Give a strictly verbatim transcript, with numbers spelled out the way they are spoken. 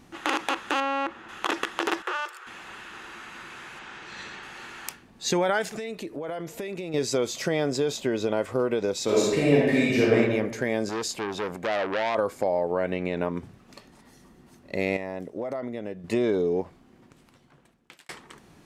So what I think, what I'm thinking is those transistors, and I've heard of this, those P N P germanium transistors have got a waterfall running in them. And what I'm going to do